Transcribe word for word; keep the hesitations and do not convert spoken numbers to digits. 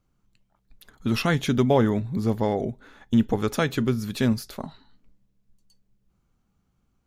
"Ruszajcie do boju!" zawołał, "i nie powracajcie bez zwycięstwa!"